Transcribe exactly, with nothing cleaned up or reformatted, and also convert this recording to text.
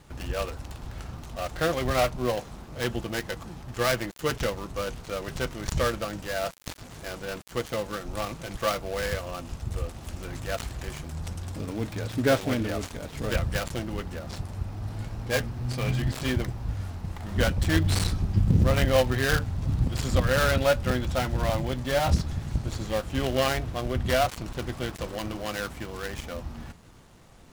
the other. Uh, currently we're not real able to make a driving switchover, but uh, we typically started on gas and then switch over and run and drive away on the, the gasification. So the wood gas. From gasoline to wood gas, right? Yeah, gasoline to wood gas. Okay, so as you can see, the, we've got tubes running over here. This is our air inlet during the time we're on wood gas. This is our fuel line on wood gas, and typically it's a one to one air fuel ratio.